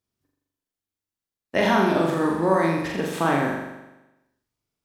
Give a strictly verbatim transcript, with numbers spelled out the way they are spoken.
They hung over a roaring pit of fire.